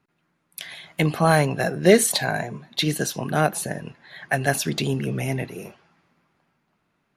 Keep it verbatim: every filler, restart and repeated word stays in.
implying that this time Jesus will not sin and thus redeem humanity.